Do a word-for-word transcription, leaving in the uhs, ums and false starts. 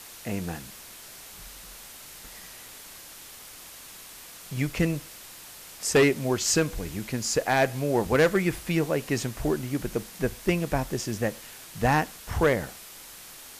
Amen. You can say it more simply. You can add more. Whatever you feel like is important to you. But the, the thing about this is that that prayer